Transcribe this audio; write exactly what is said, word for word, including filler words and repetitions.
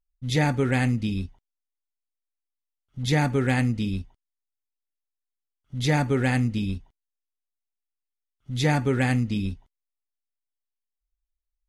Jabarandi, Jabarandi, Jabarandi, Jabarandi.